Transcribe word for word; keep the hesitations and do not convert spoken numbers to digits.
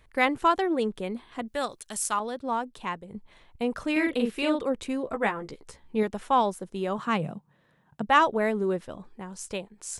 Grandfather Lincoln had built a solid log cabin and cleared a field or two around it near the falls of the Ohio, about where Louisville now stands.